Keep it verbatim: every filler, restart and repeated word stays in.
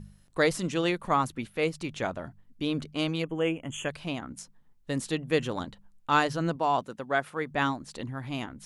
Grace and Julia Crosby faced each other, beamed amiably, and shook hands, then stood vigilant, eyes on the ball that the referee balanced in her hands.